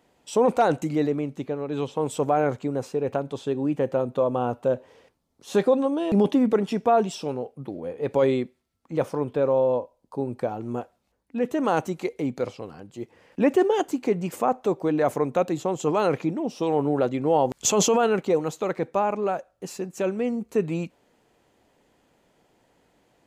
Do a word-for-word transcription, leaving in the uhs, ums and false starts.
Sono tanti gli elementi che hanno reso Sons of Anarchy una serie tanto seguita e tanto amata. Secondo me i motivi principali sono due, e poi li affronterò con calma. Le tematiche e i personaggi. Le tematiche, di fatto, quelle affrontate in Sons of Anarchy, non sono nulla di nuovo. Sons of Anarchy è una storia che parla essenzialmente di